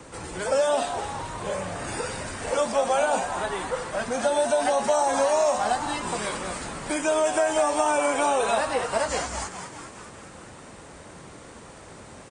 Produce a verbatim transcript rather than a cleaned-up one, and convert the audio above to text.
Loco, pará. Me está metiendo a palo, vos. Me está metiendo a palo, cabrón. Parate, parate.